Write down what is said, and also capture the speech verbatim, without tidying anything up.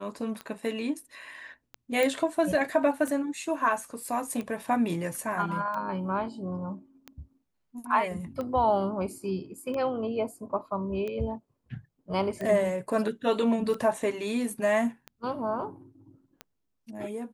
todo mundo fica feliz. E aí acho que eu vou fazer, acabar fazendo um churrasco só assim pra família, sabe? Ah, imagino. É. Muito bom esse se reunir assim com a família, né? Nesses momentos. É, quando todo mundo tá feliz, né? Uhum. Aí é